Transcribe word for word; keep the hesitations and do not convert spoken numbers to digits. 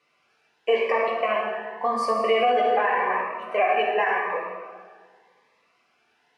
El capitán, con sombrero de palma y traje blanco.